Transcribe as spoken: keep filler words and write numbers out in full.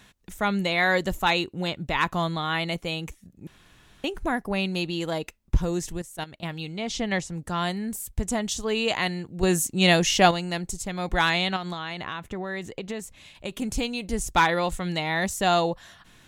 from there, the fight went back online. I think, I think Mark Wayne maybe like posed with some ammunition or some guns potentially and was, you know, showing them to Tim O'Brien online afterwards. It just, it continued to spiral from there. So